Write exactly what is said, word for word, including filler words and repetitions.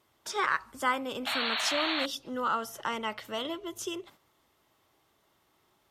seine Informationen nicht nur aus einer Quelle beziehen.